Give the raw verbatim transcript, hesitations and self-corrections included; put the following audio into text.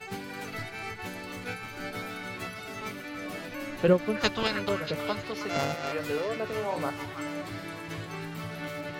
Pero ponte tú en dólares, ¿cuánto sería? ¿Un millón de dólares o más?